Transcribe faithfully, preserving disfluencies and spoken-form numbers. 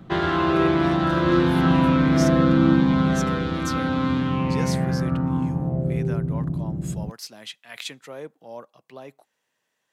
Just visit uveda dot com forward slash action tribe or apply